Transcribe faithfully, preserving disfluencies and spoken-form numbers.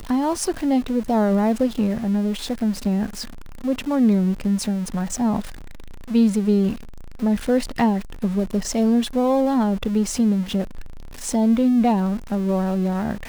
I also connected with our arrival here another circumstance, which more nearly concerns myself, vis-a-vis my first act of what the sailors will allow to be seamanship, sending down a royal yard.